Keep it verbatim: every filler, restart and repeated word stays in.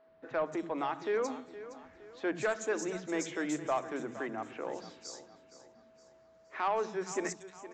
tell people not to. So just at least make sure you thought through the prenuptials. How is this going to